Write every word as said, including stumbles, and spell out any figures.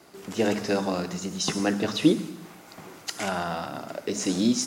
directeur des éditions Malpertuis, euh, essayiste,